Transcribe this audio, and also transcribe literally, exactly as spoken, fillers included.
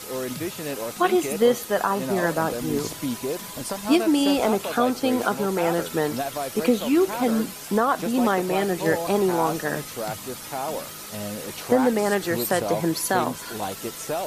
or envision it or what think is this it, that I you know, hear about you? Speak it, Give me an accounting of your management, because you cannot be my manager any longer. Then the manager said to himself,